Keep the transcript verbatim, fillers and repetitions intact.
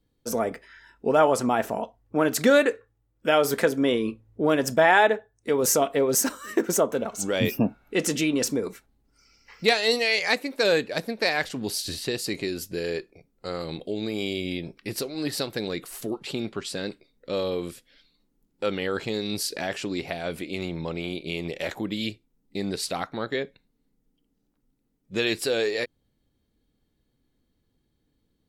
It's like, well, that wasn't my fault. When it's good, that was because of me. When it's bad, it was so, it was it was something else. Right. It's a genius move. Yeah, and I, I think the I think the actual statistic is that um, only it's only something like fourteen percent of Americans actually have any money in equity in the stock market. That it's a